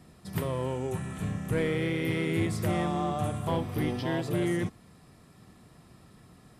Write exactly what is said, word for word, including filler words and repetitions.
flow. Praise Him, all creatures here.